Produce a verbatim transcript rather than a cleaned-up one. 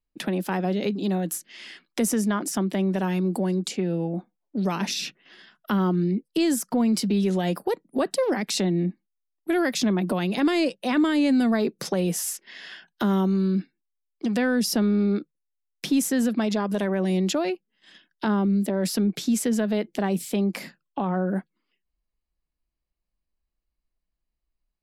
twenty-five. I, you know, it's, this is not something that I'm going to rush. Um, is going to be like, what, what direction, what direction am I going? Am I, am I in the right place? Um, there are some pieces of my job that I really enjoy. Um, there are some pieces of it that I think are